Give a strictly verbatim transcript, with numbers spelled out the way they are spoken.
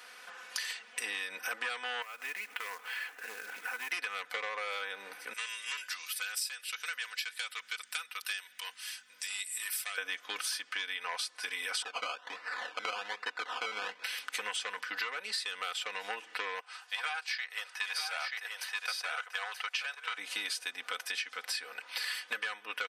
E abbiamo aderito, eh, aderire è una parola non, non giusta, nel senso che noi abbiamo cercato per tanto tempo di fare dei corsi per i nostri associati. Abbiamo molte persone che non sono più giovanissime, ma sono molto vivaci e interessati. interessati. Abbiamo avuto cento richieste di partecipazione, ne abbiamo potuto